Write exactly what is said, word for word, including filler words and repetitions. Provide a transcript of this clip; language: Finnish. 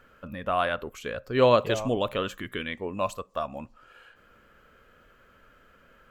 niitä ajatuksia, että joo, että joo. jos mullakin olisi kyky niin kuin nostattaa mun